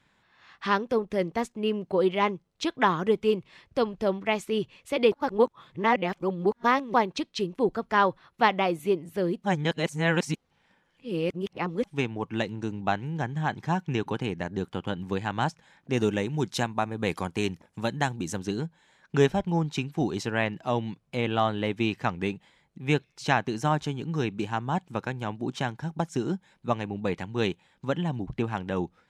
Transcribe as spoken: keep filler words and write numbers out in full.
Hãng thông tấn Tasnim của Iran trước đó đưa tin Tổng thống Raisi sẽ đến Hoa Quốc, Nader Đồng Quốc mang quan chức chính phủ cấp cao và đại diện giới về một lệnh ngừng bắn ngắn hạn khác nếu có thể đạt được thỏa thuận với Hamas để đổi lấy một trăm ba mươi bảy con tin vẫn đang bị giam giữ. Người phát ngôn chính phủ Israel, ông Elon Levy khẳng định việc trả tự do cho những người bị Hamas và các nhóm vũ trang khác bắt giữ vào ngày bảy tháng mười vẫn là mục tiêu hàng đầu,